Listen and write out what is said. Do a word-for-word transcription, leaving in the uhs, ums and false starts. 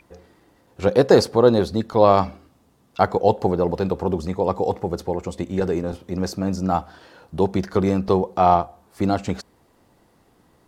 že é té ef sporene vznikla ako odpoveď, alebo tento produkt vznikol ako odpoveď spoločnosti í á dé Investments na dopyt klientov a finančných